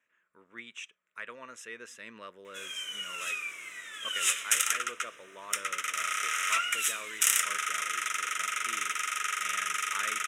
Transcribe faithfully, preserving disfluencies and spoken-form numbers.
reached, I don't want to say the same level as, you know, like, okay, look, I, I look up a lot of uh, cosplay galleries and art galleries for the T, and I